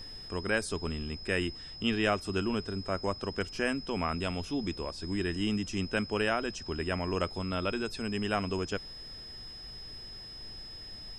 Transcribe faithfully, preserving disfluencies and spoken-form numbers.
Progresso con il Nikkei in rialzo dell'uno virgola trentaquattro per cento, ma andiamo subito a seguire gli indici in tempo reale. Ci colleghiamo allora con la redazione di Milano, dove c'è